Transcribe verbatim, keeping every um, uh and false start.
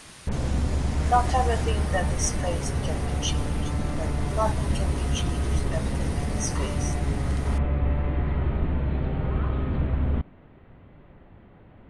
Not everything that is faced can be changed, but nothing can be changed, everything that is faced.